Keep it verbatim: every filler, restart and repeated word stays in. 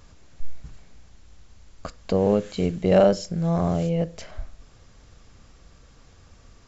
кто тебя знает